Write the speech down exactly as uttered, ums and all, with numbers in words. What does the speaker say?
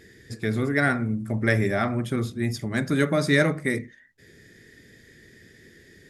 Es que eso es gran complejidad, muchos instrumentos. Yo considero que